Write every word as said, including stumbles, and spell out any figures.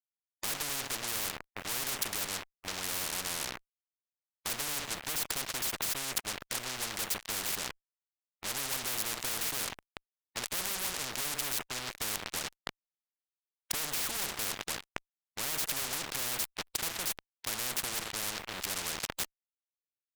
I believe that we are greater together than we are on our own. I believe that this country succeeds when everyone gets a fair shake. Everyone does their fair share. And everyone engages in fair play. To ensure fair play, last year we passed the toughest financial reform in generations.